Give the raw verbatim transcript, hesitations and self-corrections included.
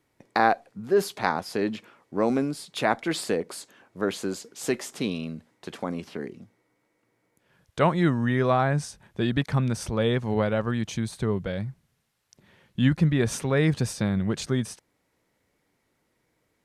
at this passage, Romans chapter six, verses sixteen to twenty-three. Don't you realize that you become the slave of whatever you choose to obey? You can be a slave to sin, which leads